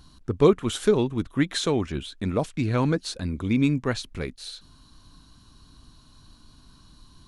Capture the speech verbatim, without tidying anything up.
The boat was filled with Greek soldiers in lofty helmets and gleaming breastplates.